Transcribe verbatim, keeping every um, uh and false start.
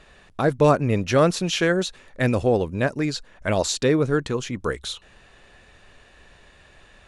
I've bought in Johnson shares and the whole of Netley's, and I'll stay with her till she breaks.